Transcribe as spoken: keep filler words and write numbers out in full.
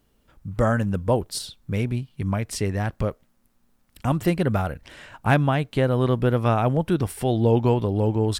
burning the boats. Maybe you might say that, but I'm thinking about it. I might get a little bit of a, I won't do the full logo. The logo's